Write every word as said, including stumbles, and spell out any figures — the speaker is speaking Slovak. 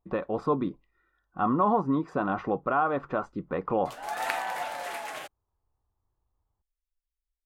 tie osoby. A mnoho z nich sa našlo práve v časti peklo.